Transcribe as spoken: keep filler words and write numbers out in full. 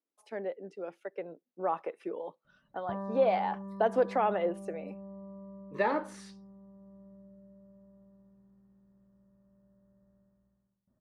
turned it into a freaking rocket fuel. I'm like, yeah, that's what trauma is to me. That's